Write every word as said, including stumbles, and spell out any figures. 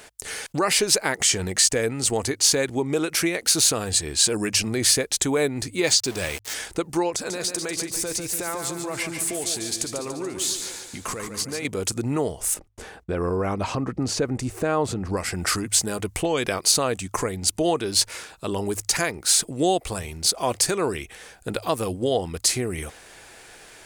Russia's action extends what it said were military exercises originally set to end yesterday that brought an estimated thirty thousand Russian forces to Belarus, Ukraine's neighbour to the north. There are around one hundred seventy thousand Russian troops now deployed outside Ukraine's borders, along with tanks, warplanes, artillery, and other war material.